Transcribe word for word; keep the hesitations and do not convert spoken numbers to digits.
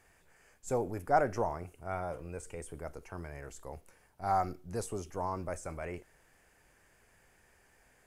So we've got a drawing. Uh, in this case, we've got the Terminator skull. Um, this was drawn by somebody.